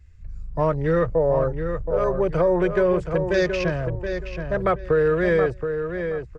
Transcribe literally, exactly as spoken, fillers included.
on your heart, on your heart with Holy Ghost conviction. And my prayer is,